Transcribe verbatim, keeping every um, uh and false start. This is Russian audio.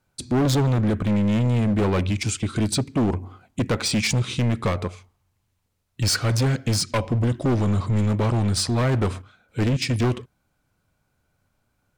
использованы для применения биологических рецептур и токсичных химикатов. Исходя из опубликованных Минобороны слайдов, речь идет